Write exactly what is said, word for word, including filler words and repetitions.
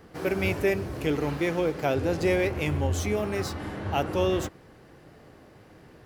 Permiten que el Ron Viejo de Caldas lleve emociones a todos.